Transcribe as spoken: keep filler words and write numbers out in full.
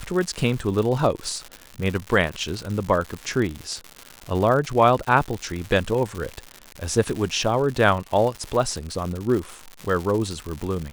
Afterwards came to a little house, made of branches and the bark of trees. A large wild apple tree bent over it, as if it would shower down all its blessings on the roof, where roses were blooming.